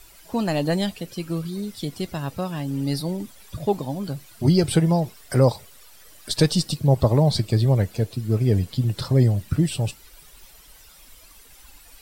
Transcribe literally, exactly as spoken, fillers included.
Du coup, on a la dernière catégorie qui était par rapport à une maison trop grande. Oui, absolument. Alors, statistiquement parlant, c'est quasiment la catégorie avec qui nous travaillons le plus. On